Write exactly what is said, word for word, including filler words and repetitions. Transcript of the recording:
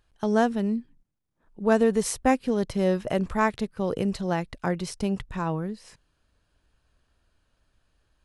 eleven. Whether the speculative and practical intellect are distinct powers.